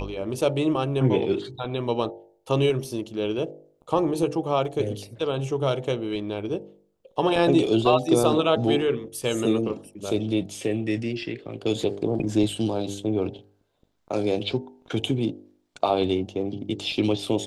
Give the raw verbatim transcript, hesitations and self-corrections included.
ya. Mesela benim annem babam, Kanka, annem baban, tanıyorum sizinkileri de. Kanka mesela çok harika, evet. ikisi de bence çok harika ebeveynlerdi. Ama Kanka yani bazı özellikle ben insanlara hak bu veriyorum sevmeme senin konusunda. senin, de, senin dediğin şey kanka özellikle ben Zeysun'un ailesini gördüm. Kanka yani çok kötü bir aileydi yani yetiştirme açısından